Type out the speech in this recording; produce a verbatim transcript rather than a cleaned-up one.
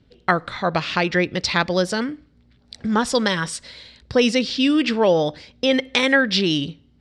our carbohydrate metabolism. Muscle mass plays a huge role in energy